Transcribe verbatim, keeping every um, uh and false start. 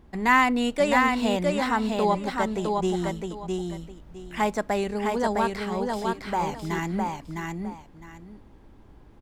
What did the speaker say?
หน้านี้ก็ยังเห็นทำตัวปกติดีใครจะไปรู้แล้วว่าเขาคิดแบบนั้นแบบนั้น